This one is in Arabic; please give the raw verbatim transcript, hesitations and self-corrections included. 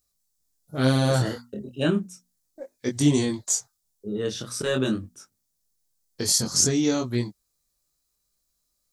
آه. أسألك أنت. اديني انت. هي الشخصية بنت. الشخصية بنت.